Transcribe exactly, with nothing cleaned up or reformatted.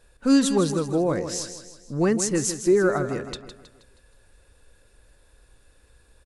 Whose was the voice? Whence his fear of it?